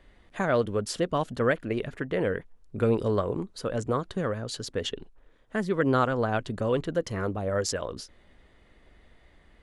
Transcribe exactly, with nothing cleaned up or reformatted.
Harold would slip off directly after dinner, going alone so as not to arouse suspicion, as we were not allowed to go into the town by ourselves.